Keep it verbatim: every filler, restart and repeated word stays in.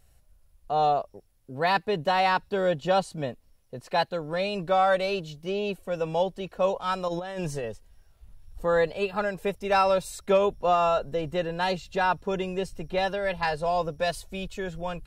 uh, rapid diopter adjustment. It's got the Rain Guard H D for the multi-coat on the lenses. For an eight hundred fifty dollar scope, uh, they did a nice job putting this together. It has all the best features one